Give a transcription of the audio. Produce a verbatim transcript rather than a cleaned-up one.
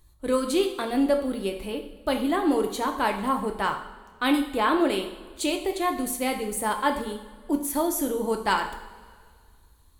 रोजी आनंदपूर येथे पहिला मोर्चा काढला होता आणि त्यामुळे चेतच्या दुसऱ्या दिवसाआधी उत्सव सुरू होतात.